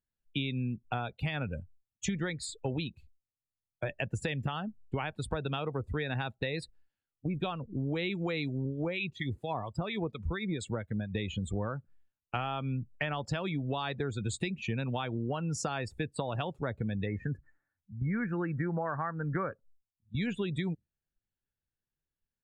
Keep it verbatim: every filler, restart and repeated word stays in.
in uh, Canada, two drinks a week at the same time? Do I have to spread them out over three and a half days? We've gone way, way, way too far. I'll tell you what the previous recommendations were, um, and I'll tell you why there's a distinction and why one-size-fits-all health recommendations usually do more harm than good. Usually do